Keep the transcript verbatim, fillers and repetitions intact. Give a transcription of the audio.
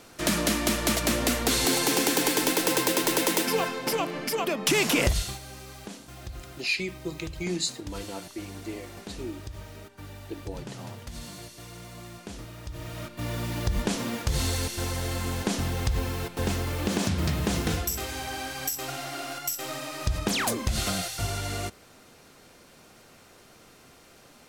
Drop, drop, drop them. Kick it! The sheep will get used to my not being there, too, the boy thought.